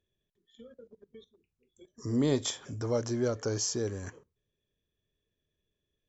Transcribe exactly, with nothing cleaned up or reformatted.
меч два девятая серия